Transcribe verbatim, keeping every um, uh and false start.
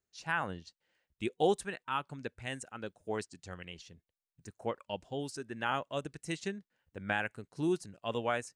challenged, the ultimate outcome depends on the court's determination. If the court upholds the denial of the petition, the matter concludes, and otherwise,